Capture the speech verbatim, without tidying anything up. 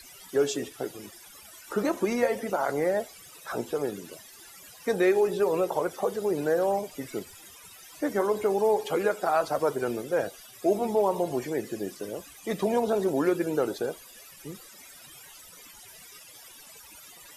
열 시 이십팔 분. 그게 브이아이피 방의 강점입니다. 그게 네 곳이 오늘 거래 터지고 있네요. 기준. 결론적으로 전략 다 잡아드렸는데 오 분봉 한번 보시면 이렇게 돼 있어요. 이 동영상 지금 올려드린다고 그랬어요. 응?